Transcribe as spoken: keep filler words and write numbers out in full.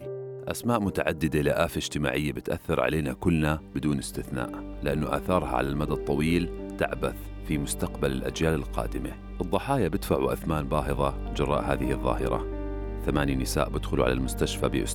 أسماء متعددة لآفة اجتماعية بتأثر علينا كلنا بدون استثناء، لأنه آثارها على المدى الطويل تعبث في مستقبل الأجيال القادمة. الضحايا بدفعوا أثمان باهظة جراء هذه الظاهرة. ثماني نساء بدخلوا على المستشفى